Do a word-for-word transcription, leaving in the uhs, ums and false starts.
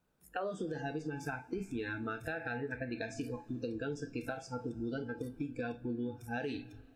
Kalau sudah habis masa aktifnya, maka kalian akan dikasih waktu tenggang sekitar satu bulan atau tiga puluh hari.